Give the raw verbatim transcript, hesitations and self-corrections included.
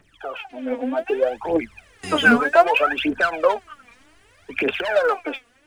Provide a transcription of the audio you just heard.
en materia de COVID. Entonces lo que estamos solicitando es que se hagan los